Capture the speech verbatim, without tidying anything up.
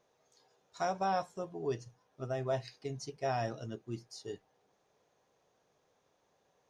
Pa fath o fwyd fyddai well gen ti gael yn y bwyty?